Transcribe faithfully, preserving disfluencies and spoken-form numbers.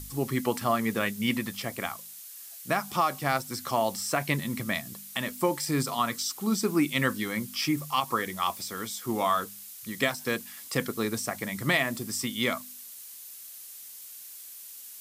multiple people telling me that I needed to check it out. That podcast is called Second in Command, and it focuses on exclusively interviewing chief operating officers who are, you guessed it, typically the second in command to the C E O.